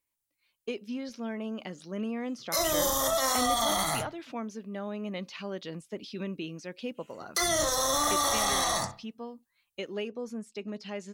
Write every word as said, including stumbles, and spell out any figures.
It views learning as linear in structure and neglects the other forms of knowing and intelligence that human beings are capable of. It standardizes people, it labels and stigmatizes